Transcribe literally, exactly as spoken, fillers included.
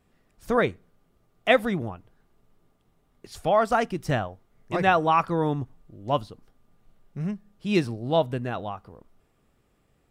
Three, everyone, as far as I could tell, in like that him. locker room loves him. Mm-hmm. He is loved in that locker room.